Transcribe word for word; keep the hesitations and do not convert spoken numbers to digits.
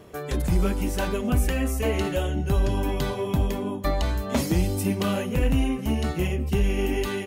yatwibagizaga amasezerano imitima yari yihebye.